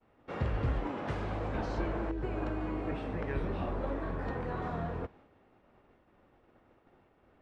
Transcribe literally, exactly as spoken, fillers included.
Peşine gelmiş.